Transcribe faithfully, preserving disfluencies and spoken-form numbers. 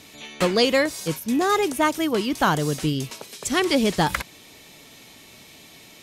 But later, it's not exactly what you thought it would be. Time to hit the